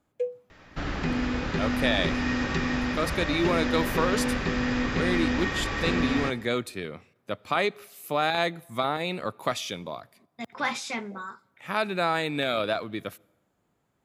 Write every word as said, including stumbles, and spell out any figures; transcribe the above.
Okay. Koska, do you want to go first? Where do you, which thing do you want to go to? The pipe, flag, vine, or question block? The question block. How did I know that would be the